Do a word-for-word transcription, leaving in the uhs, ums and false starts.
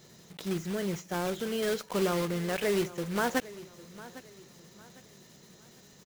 En Estados Unidos colaboró en las revistas más